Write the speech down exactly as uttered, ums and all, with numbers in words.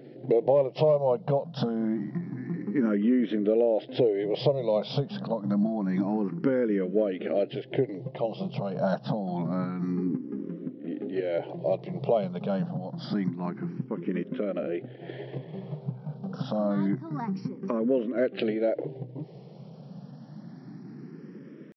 But by the time I got to, you know, using the last two, it was something like six o'clock in the morning. I was barely awake. I just couldn't concentrate at all. And yeah, I'd been playing the game for what seemed like a fucking eternity. So I wasn't actually that